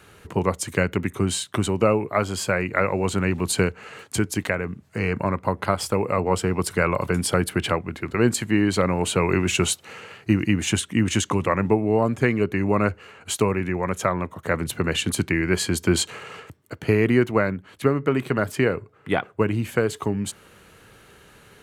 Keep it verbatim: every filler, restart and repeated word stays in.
pull that together because because although, as I say, I, I wasn't able to to, to get him um, on a podcast, I, I was able to get a lot of insights which helped with the other interviews, and also it was just he, he was just he was just good on him. But one thing I do want to a story I do want to tell, and I've got Kevin's permission to do this, is there's a period when, do you remember Billy Cometio? Yeah. When he first comes